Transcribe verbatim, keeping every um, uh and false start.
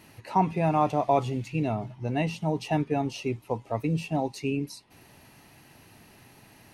Campeonato Argentino, the national championship for provincial teams.